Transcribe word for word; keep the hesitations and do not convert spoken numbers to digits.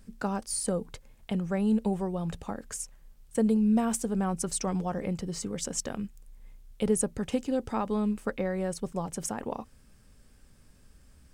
got soaked and rain overwhelmed parks, sending massive amounts of stormwater into the sewer system. It is a particular problem for areas with lots of sidewalk.